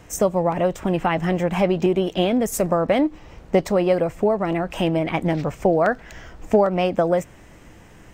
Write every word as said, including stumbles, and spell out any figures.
Silverado twenty-five hundred heavy duty and the Suburban. The Toyota four runner came in at number four. Four made the list.